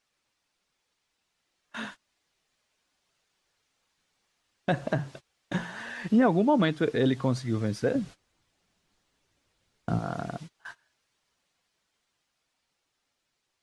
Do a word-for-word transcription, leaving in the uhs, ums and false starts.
Em algum momento ele conseguiu vencer? Ah,